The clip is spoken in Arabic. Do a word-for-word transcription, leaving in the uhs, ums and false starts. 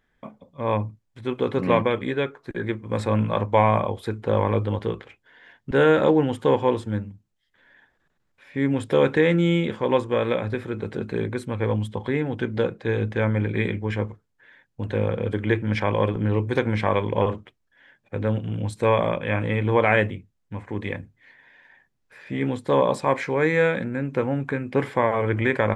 اه بتبدأ تطلع امم. بقى بإيدك، تجيب مثلا أربعة أو ستة على قد ما تقدر. ده أول مستوى خالص منه. في مستوى تاني خلاص بقى، لا هتفرد هت- هت- جسمك هيبقى مستقيم، وتبدأ ت- تعمل الايه البوش اب، وانت رجليك مش على الأرض، من ركبتك مش على الأرض. فده مستوى يعني ايه اللي هو العادي المفروض يعني. في مستوى أصعب شوية، إن أنت ممكن ترفع رجليك على